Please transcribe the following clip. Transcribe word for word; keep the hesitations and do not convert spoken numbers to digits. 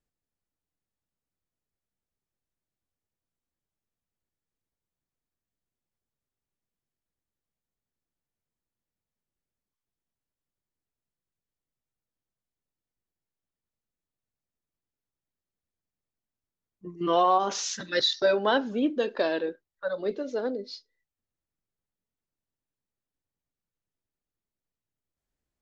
Nossa, mas foi uma vida, cara. Foram muitos anos.